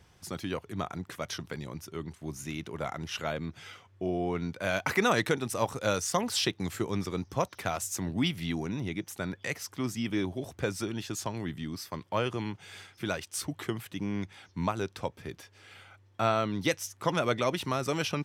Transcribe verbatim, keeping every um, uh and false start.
uns natürlich auch immer anquatschen, wenn ihr uns irgendwo seht oder anschreiben. Und, äh, ach genau, ihr könnt uns auch äh, Songs schicken für unseren Podcast zum Reviewen. Hier gibt es dann exklusive, hochpersönliche Song-Reviews von eurem vielleicht zukünftigen Malle-Top-Hit. Ähm, jetzt kommen wir aber, glaube ich mal, sollen wir schon